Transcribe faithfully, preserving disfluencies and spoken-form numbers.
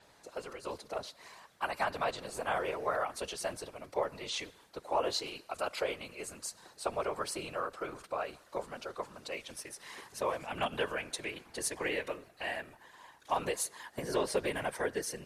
as a result of that. And I can't imagine a scenario where on such a sensitive and important issue, the quality of that training isn't somewhat overseen or approved by government or government agencies. So I'm, I'm not endeavouring to be disagreeable um, on this. I think there's also been, and I've heard this in,